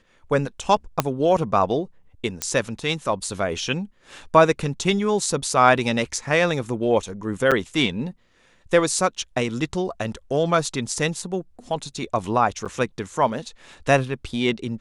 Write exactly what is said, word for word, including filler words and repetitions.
when the top of a water bubble, in the seventeenth observation, by the continual subsiding and exhaling of the water grew very thin, there was such a little and almost insensible quantity of light reflected from it that it appeared in